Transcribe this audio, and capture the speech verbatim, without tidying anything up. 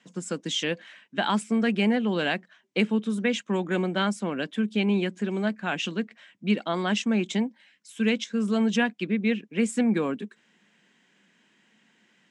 satışı ve aslında genel olarak F otuz beş programından sonra Türkiye'nin yatırımına karşılık bir anlaşma için süreç hızlanacak gibi bir resim gördük.